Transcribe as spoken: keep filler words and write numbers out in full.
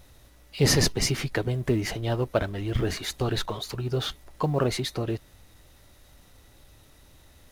Es específicamente diseñado para medir resistores construidos como resistores